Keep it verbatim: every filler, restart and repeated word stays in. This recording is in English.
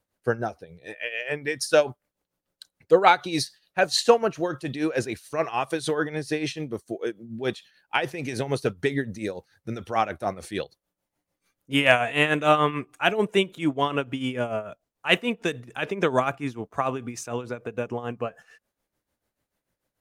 for nothing. And it's so the Rockies have so much work to do as a front office organization before, which I think is almost a bigger deal than the product on the field. Yeah, and um, I don't think you want to be. Uh, I think that I think the Rockies will probably be sellers at the deadline, but